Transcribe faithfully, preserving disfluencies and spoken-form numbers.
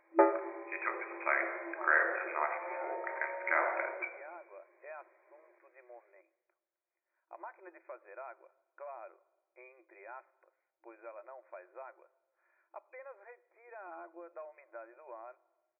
He took his plane, grabbed a nice fork and scowled at it. De água é assunto de momento. A máquina de fazer água, claro, entre aspas, pois ela não faz água, apenas retira a água da umidade do ar